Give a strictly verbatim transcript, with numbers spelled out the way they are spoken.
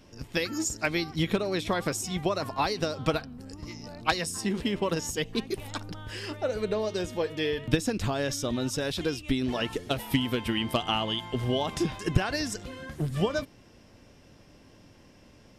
things. I mean, you could always try for C one of either, but I, I assume you want to save. I don't even know at this point, dude. This entire summon session has been like a fever dream for Ali. What? That is one of